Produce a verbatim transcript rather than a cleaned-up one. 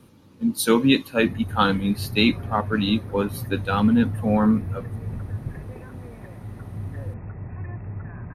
In Soviet-type economies, state property was the dominant form of property.